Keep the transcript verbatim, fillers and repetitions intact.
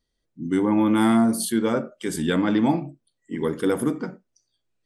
Vivo en una ciudad que se llama Limón, igual que la fruta.